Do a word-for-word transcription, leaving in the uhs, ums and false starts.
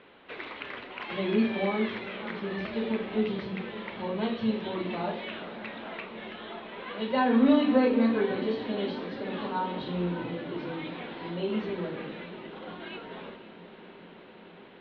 They respond to this different position for nineteen forty-five. They've got a really great record they just finished. It's going to come out in June. It is an amazing record.